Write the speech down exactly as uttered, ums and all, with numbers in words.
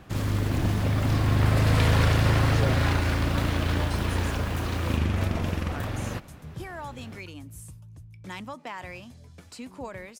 Here are all the ingredients. nine volt battery, two quarters,